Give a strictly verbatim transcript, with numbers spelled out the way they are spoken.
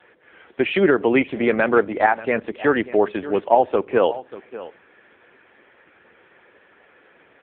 The shooter, believed to be a member of the Afghan security forces, was also killed.